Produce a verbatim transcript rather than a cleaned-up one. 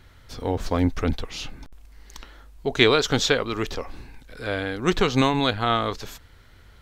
offline printers. Okay, let's go and set up the router. Uh, routers normally have the